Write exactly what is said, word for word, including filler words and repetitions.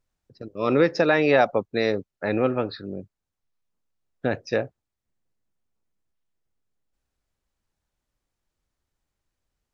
अच्छा, नॉनवेज चलाएंगे आप अपने एनुअल फंक्शन में? अच्छा।